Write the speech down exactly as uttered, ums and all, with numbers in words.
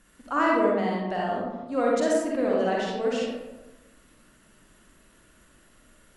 If I were a man, Belle, you are just the girl that I should worship.